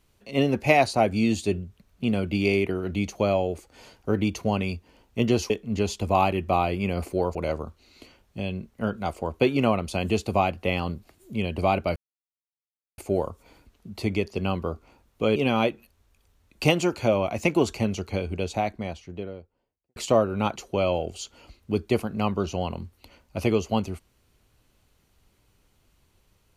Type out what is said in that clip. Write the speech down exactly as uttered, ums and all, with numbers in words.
And in the past, I've used a, you know, D eight or a D twelve or a D twenty and just, and just divided by, you know, four or whatever. And, or not four, but you know what I'm saying? Just divide it down, you know, divide it by four to get the number. But, you know, I, Kenzerco, I think it was Kenzerco who does Hackmaster, did a Kickstarter, not twelves, with different numbers on them. I think it was one through